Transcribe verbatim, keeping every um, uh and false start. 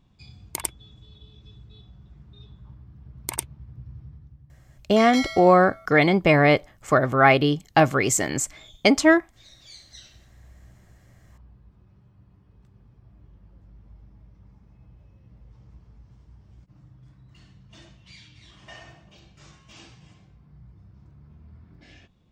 And or grin and bear it for a variety of reasons. Enter